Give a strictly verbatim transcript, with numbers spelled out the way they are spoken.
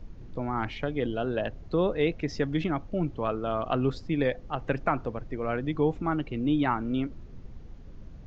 Tomascia che l'ha letto e che si avvicina appunto al, allo stile altrettanto particolare di Kaufman, che negli anni